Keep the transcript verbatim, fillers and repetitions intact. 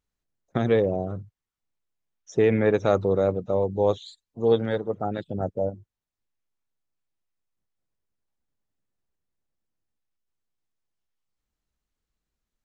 अरे यार, सेम मेरे साथ हो रहा है। बताओ, बॉस रोज मेरे को ताने सुनाता है।